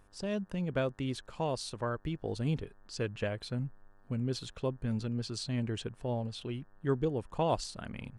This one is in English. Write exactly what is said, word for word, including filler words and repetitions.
"Sad thing about these costs of our peoples, ain't it?" said Jackson, when Missus Clubpins and Missus Sanders had fallen asleep. "Your bill of costs, I mean."